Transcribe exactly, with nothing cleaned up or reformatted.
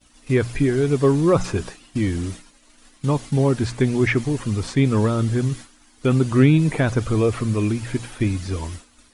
He appeared of a russet hue, not more distinguishable from the scene around him than the green caterpillar from the leaf it feeds on.